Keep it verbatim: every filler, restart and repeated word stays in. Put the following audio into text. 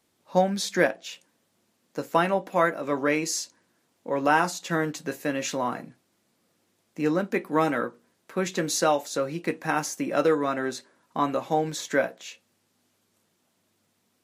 Home stretch, the final part of a race or last turn to the finish line. The Olympic runner pushed himself so he could pass the other runners on the home stretch.